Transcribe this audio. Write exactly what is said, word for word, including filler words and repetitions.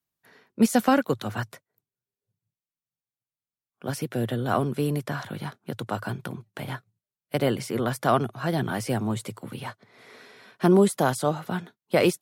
Missä farkut ovat? Lasipöydällä on viinitahroja ja tupakantumppeja. Edellisillasta on hajanaisia muistikuvia. Hän muistaa sohvan ja istuu